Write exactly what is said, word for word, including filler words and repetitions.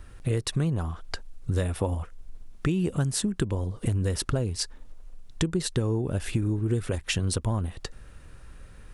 It may not, therefore, be unsuitable in this place to bestow a few reflections upon it.